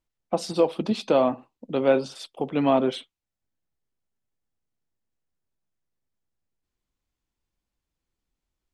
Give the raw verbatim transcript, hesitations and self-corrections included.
Hast du es auch für dich da? Oder wäre das problematisch?